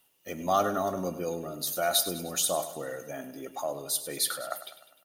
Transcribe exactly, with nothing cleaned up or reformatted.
A modern automobile runs vastly more software than the Apollo spacecraft.